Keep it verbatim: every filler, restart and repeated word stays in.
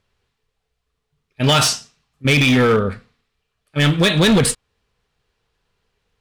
Unless maybe you're... I mean, when, when would